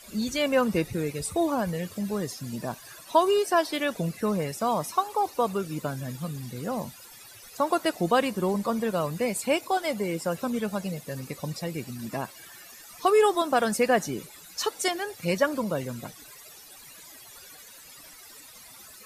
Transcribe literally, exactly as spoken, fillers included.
이재명 대표에게 소환을 통보했습니다. 허위 사실을 공표해서 선거법을 위반한 혐의인데요. 선거 때 고발이 들어온 건들 가운데 세 건에 대해서 혐의를 확인했다는 게 검찰 얘기입니다. 허위로 본 발언 세 가지. 첫째는 대장동 관련 발.